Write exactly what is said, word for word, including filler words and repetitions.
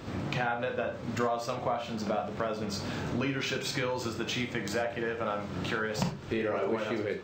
cabinet that draws some questions about the president's leadership skills as the chief executive, and I'm curious. Peter, I wish you had